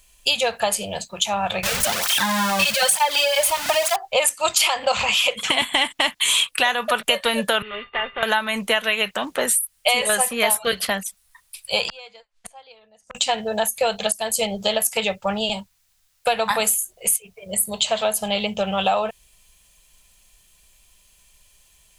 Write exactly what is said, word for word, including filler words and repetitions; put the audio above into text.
y yo casi no escuchaba reggaetón. Ah, okay. Y yo salí de esa empresa escuchando reggaetón. Claro, porque tu entorno está solamente a reggaetón, pues sí o sí escuchas. Eh, y ellos salieron escuchando unas que otras canciones de las que yo ponía. Pero ah. pues sí, tienes mucha razón, el entorno laboral